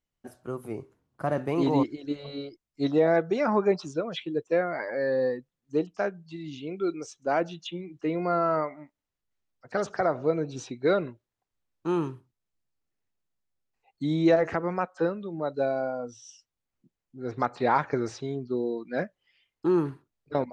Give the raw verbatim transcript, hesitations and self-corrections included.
pra eu ver. O cara é bem Ele, gordo. ele, ele é bem arrogantezão, acho que ele até. É, ele tá dirigindo na cidade, tem, tem uma. Aquelas caravanas de cigano, Hum, e acaba matando uma das, das matriarcas, assim, do. Né? hum. Não,